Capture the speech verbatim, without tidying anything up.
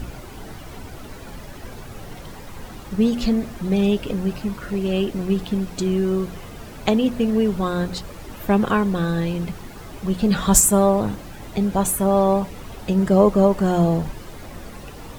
We can make and we can create and we can do anything we want from our mind. We can hustle and bustle and go, go, go.